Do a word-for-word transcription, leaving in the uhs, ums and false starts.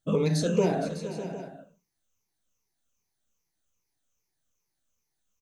Como é que você tá?